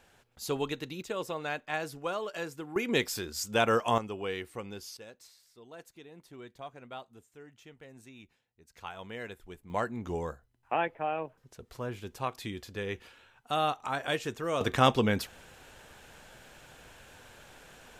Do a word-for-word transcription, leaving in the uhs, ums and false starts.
So we'll get the details on that, as well as the remixes that are on the way from this set. So let's get into it, talking about the third chimpanzee. It's Kyle Meredith with Martin Gore. Hi, Kyle. It's a pleasure to talk to you today. Uh, I, I should throw out the compliments.